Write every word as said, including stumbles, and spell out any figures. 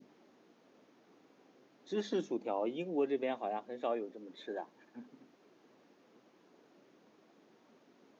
芝士薯条，英国这边好像很少有这么吃的。